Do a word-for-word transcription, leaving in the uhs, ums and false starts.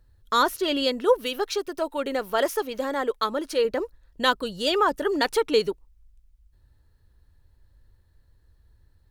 ఆస్ట్రేలియన్లు వివక్షతతో కూడిన వలస విధానాలు అమలు చేయటం నాకు ఏమాత్రం నచ్చట్లేదు.